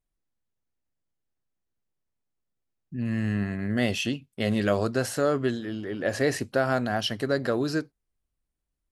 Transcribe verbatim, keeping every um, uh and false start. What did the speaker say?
امم ماشي، يعني لو هو ده السبب ال ال الاساسي بتاعها ان عشان كده اتجوزت.